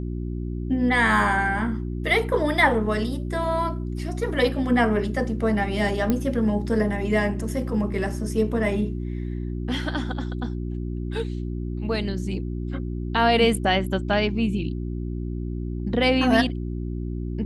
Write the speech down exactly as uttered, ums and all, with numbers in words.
Nah, pero es como un arbolito. Yo siempre lo vi como un arbolito tipo de Navidad y a mí siempre me gustó la Navidad, entonces como que la asocié por ahí. Bueno, sí. A ver, esta, esta está difícil. A ver. Revivir